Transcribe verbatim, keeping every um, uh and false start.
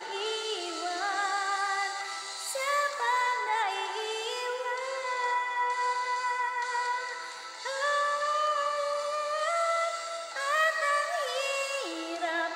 Iwan sepandai Iwan, akan hirap